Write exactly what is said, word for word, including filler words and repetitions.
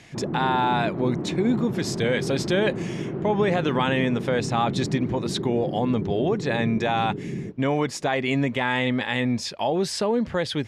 Uh, well, too good for Sturt. So Sturt probably had the run in in the first half, just didn't put the score on the board, and uh, Norwood stayed in the game, and I was so impressed with